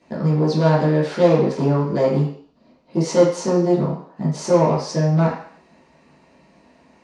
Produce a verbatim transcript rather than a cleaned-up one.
Bentley was rather afraid of the old lady, who said so little and saw so much.